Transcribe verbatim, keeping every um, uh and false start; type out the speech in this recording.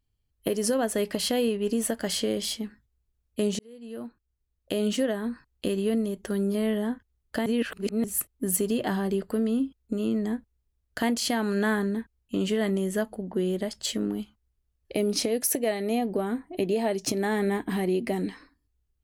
Erizooba zahika shaaha ibiri zakasheshe. Enjura eriyo enjura eriyo netonyerera kandi ziri ahari ikumi niina kandi shaaha munaana enjura neeza kugwera kimwe. Emikye erikusigara negwa eri ahari kinaana ahari igana.